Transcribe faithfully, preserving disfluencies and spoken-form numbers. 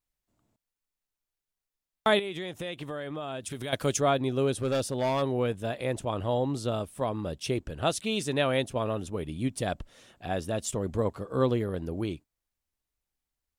All right, Adrian, thank you very much. We've got Coach Rodney Lewis with us along with uh, Antoine Holmes uh, from uh, Chapin Huskies, and now Antoine on his way to U T E P as that story broke earlier in the week.